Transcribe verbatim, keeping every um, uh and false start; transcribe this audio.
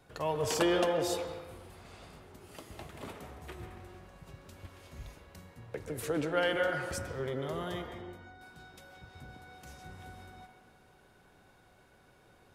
All the seals. Like the refrigerator, it's thirty-nine.